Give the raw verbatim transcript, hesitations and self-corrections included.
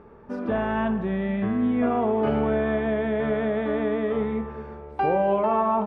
stand in your way. For our